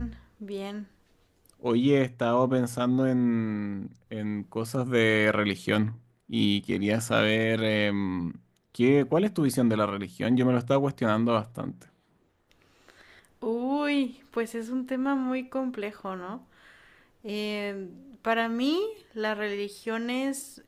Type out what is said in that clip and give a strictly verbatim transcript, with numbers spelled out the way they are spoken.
Bien. Oye, he estado pensando en, en cosas de religión y quería saber em, qué, ¿cuál es tu visión de la religión? Yo me lo estaba cuestionando bastante. Uy, pues es un tema muy complejo, ¿no? Eh, para mí, la religión es